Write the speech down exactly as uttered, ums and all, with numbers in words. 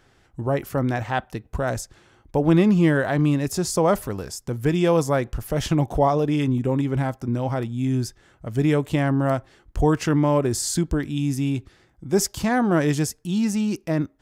right from that haptic press. But when in here, I mean, it's just so effortless. The video is like professional quality and you don't even have to know how to use a video camera. Portrait mode is super easy. This camera is just easy and